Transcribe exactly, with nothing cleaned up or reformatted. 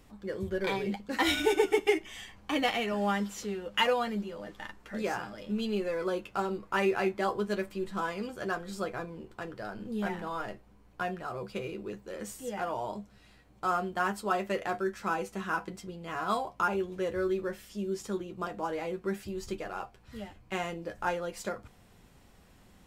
Yeah, literally. And, and I don't want to, I don't want to deal with that personally. Yeah, me neither. Like, um, I, I dealt with it a few times and I'm just like, I'm, I'm done. Yeah. I'm not, I'm not okay with this yeah. at all. Um, that's why if it ever tries to happen to me now, I literally refuse to leave my body. I refuse to get up. Yeah. And I, like, start